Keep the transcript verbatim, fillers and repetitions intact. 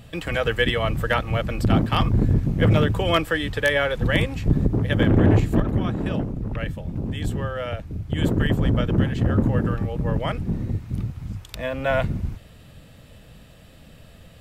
Into another video on Forgotten Weapons dot com. We have another cool one for you today out at the range. We have a British Farquhar Hill rifle. These were uh, used briefly by the British Air Corps during World War One. And uh,